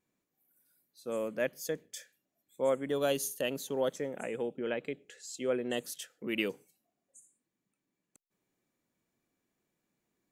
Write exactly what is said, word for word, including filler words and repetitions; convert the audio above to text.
So that's it for video guys. Thanks for watching. I hope you like it. See you all in next video.